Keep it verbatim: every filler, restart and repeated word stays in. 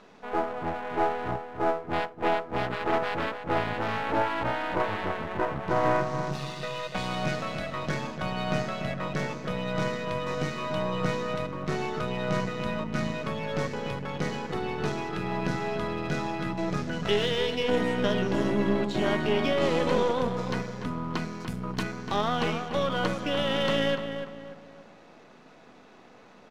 En esta lucha que llevo hay olas que